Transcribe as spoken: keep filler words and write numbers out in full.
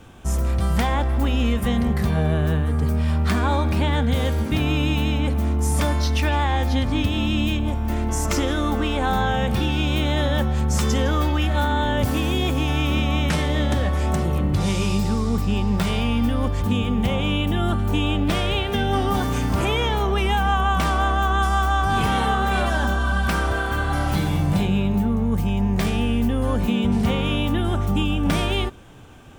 that we've incurred. How can it be such tragedy? Still we are here, still we are here. Hinenu, hinenu, hinenu, hinenu. Here we are. Hinenu, hinenu, hinenu, hinenu.